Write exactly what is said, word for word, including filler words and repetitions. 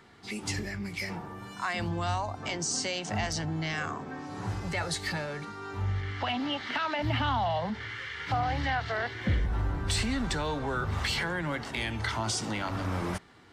Speak to them again. I am well and safe as of now. That was code. When you coming home? Probably never. She and Doe were paranoid and constantly on the move.